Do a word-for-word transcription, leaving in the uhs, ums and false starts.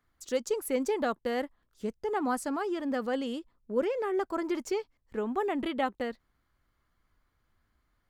Stretching செஞ்சேன் doctor. எத்தன மாசமா இருந்த வலி ஒரே நாள்ல கொறஞ்சிடுச்சு. ரொம்ப நன்றி டாக்டர்.